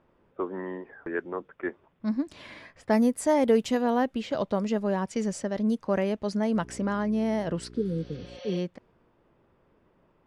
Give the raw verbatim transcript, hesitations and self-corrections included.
pracovní jednotky. Mm-hmm. Stanice Deutsche Welle píše o tom, že vojáci ze Severní Koreje poznají maximálně ruský jazyk.